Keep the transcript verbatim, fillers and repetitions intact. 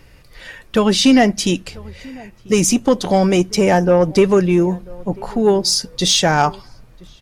D'origine antique, les hippodromes étaient alors dévolus aux courses de chars.